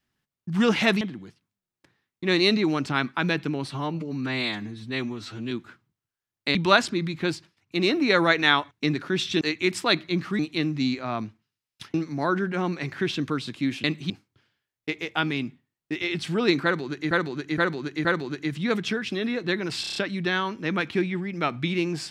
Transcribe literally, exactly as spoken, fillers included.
real heavy-handed with you. You know, in India one time, I met the most humble man. His name was Hanuk. And he blessed me because in India right now, in the Christian, it's like increasing in the um, martyrdom and Christian persecution. And he, it, it, I mean, it's really incredible, incredible, incredible, incredible. If you have a church in India, they're going to shut you down. They might kill you reading about beatings